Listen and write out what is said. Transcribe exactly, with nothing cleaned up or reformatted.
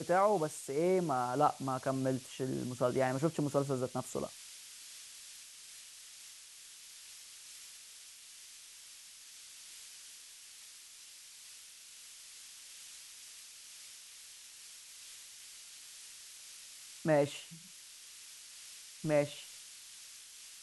بتاعه، بس ايه ما لا ما كملتش المسلسل، يعني ما شفتش المسلسل ذات نفسه لا. ماشي. ماشي.